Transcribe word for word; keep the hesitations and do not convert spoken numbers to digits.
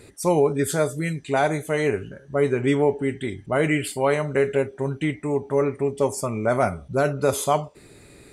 So this has been clarified by the D O P T by its poem dated twenty-two twelve two thousand eleven that the sub